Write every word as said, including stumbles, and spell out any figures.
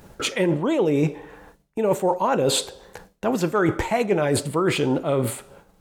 And really, you know, if we're honest, that was a very paganized version of